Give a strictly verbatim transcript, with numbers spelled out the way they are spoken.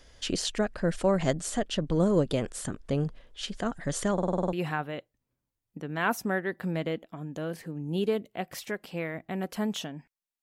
She struck her forehead such a blow against something, she thought herself. You have it. The mass murder committed on those who needed extra care and attention.